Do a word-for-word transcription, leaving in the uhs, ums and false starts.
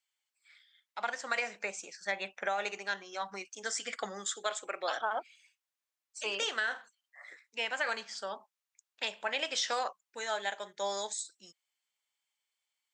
Aparte son varias especies, o sea que es probable que tengan idiomas muy distintos, sí que es como un súper, súper poder. Ajá. Sí. El tema que me pasa con eso es ponerle que yo puedo hablar con todos y